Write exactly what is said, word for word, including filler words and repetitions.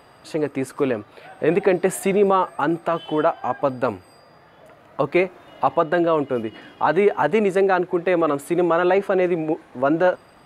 విషయంగా తీసుకోలేం. ఎందుకంటే సినిమా అంతా కూడా అబద్ధం, ఓకే, అబద్ధంగా ఉంటుంది. అది అది నిజంగా అనుకుంటే మనం సినిమా మన లైఫ్ అనేది వంద